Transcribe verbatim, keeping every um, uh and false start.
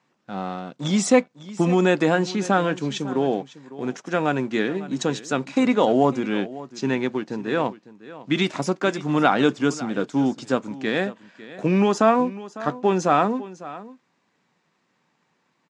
아, 이색 부문에 대한 시상을 중심으로 오늘 축구장 가는 길 이천십삼 K리그 어워드를 진행해 볼 텐데요. 미리 다섯 가지 부문을 알려드렸습니다. 두 기자분께. 공로상, 각본상,